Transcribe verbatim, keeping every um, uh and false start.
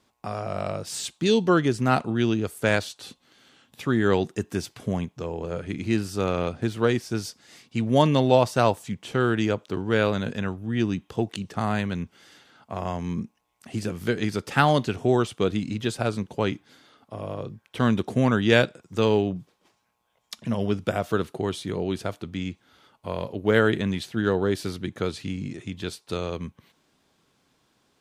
Uh, Spielberg is not really a fast three-year-old at this point, though. Uh, his uh, his races, he won the Losail Futurity up the rail in a, in a really pokey time, and um, he's a very, he's a talented horse, but he, he just hasn't quite uh, turned the corner yet. Though, you know, with Baffert, of course, you always have to be uh, wary in these three-year-old races because he he just um,